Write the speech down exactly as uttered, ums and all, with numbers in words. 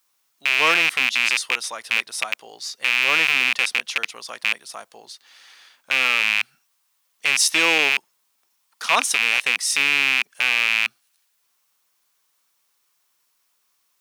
learning from Jesus what it's like to make disciples, and learning from the New Testament church what it's like to make disciples, um, and still constantly, I think, seeing um,